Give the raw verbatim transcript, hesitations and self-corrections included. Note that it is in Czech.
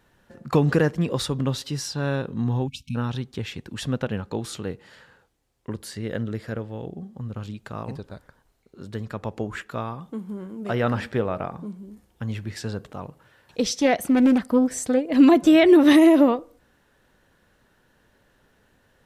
konkrétní osobnosti se mohou čtenáři těšit. Už jsme tady nakousli Lucii Endlicherovou, Ondra říkal. Je to tak. Zdeňka Papouška mm-hmm, a Jana Špilara, mm-hmm. aniž bych se zeptal. Ještě jsme mi nakousli Matěje Nového.